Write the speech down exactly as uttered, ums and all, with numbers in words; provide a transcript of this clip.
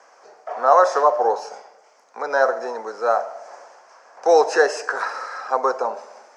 на ваши вопросы. Мы, наверное, где-нибудь за полчасика об этом